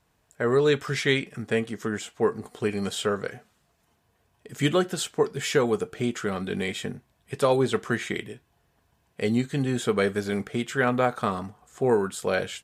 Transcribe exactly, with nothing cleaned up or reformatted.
I really appreciate and thank you for your support in completing this survey. If you'd like to support the show with a Patreon donation, it's always appreciated. And you can do so by visiting patreon.com forward slash